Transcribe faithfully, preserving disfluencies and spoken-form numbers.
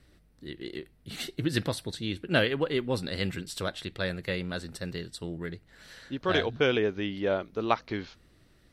it, it, it was impossible to use. But no, it, it wasn't a hindrance to actually playing the game as intended at all, really. You brought um, it up earlier, the um, the lack of